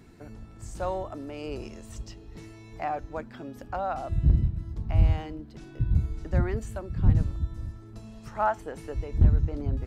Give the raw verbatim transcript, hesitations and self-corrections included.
I'm so amazed at what comes up, and they're in some kind of process that they've never been in before.